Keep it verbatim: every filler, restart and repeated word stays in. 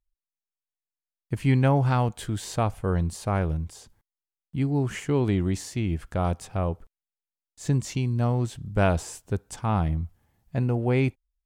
If you know how to suffer in silence, you will surely receive God's help, since He knows best the time and the way